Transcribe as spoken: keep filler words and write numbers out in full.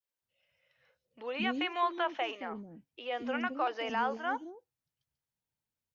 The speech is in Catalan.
Volia fer molta feina, i entre una cosa i l'altra...